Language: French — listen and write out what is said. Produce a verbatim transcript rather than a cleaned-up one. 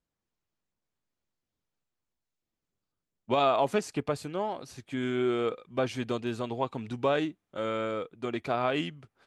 Bah, en fait, ce qui est passionnant, c'est que bah, je vais dans des endroits comme Dubaï, euh, dans les Caraïbes.